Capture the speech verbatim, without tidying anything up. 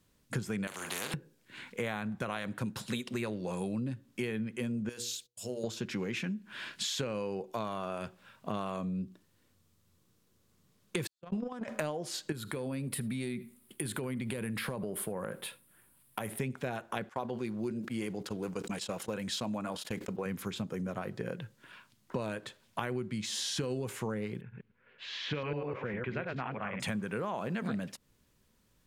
because they never did, and that I am completely alone in in this whole situation. So uh, um, if someone else is going to be is going to get in trouble for it, I think that I probably wouldn't be able to live with myself letting someone else take the blame for something that I did. But I would be so afraid, so afraid, because that's not what I intended at all. I never right. meant to.